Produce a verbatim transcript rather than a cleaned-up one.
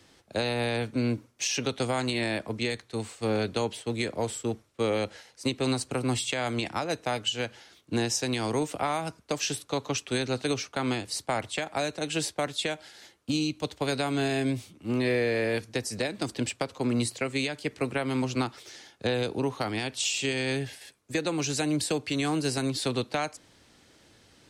przygotowanie obiektów do obsługi osób z niepełnosprawnościami, ale także seniorów, a to wszystko kosztuje, dlatego szukamy wsparcia, ale także wsparcia i podpowiadamy decydentom, w tym przypadku ministrowi, jakie programy można uruchamiać. Wiadomo, że zanim są pieniądze, zanim są dotacje,